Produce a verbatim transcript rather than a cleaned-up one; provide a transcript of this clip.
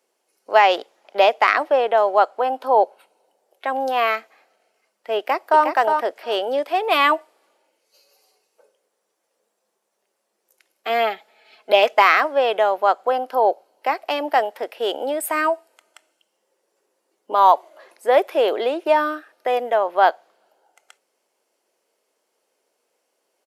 Vậy, để tả về đồ vật quen thuộc trong nhà, thì các con thì các cần con... thực hiện như thế nào? À, để tả về đồ vật quen thuộc, các em cần thực hiện như sau. một. Giới thiệu lý do, tên đồ vật.